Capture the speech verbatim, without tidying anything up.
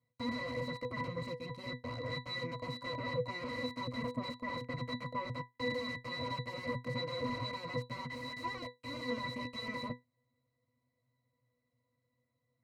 Turvallisesti paramusiikin kilpailuun päämme, koska Marko lähestyy kahdeskymmeneskuudes päivä tätä kuuta perjantai Latele ykkösen Yle Areenasta. Sun ilmasi ensi